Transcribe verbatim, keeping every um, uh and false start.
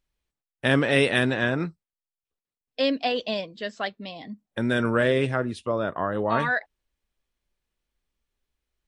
M A N N? M A N, just like man. And then Ray, how do you spell that? R A Y? R